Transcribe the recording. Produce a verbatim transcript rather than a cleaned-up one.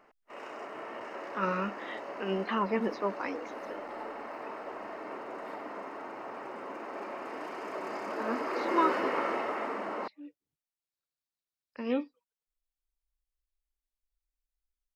啊，嗯，他好像很受欢迎，是真的啊？是吗？是，哎，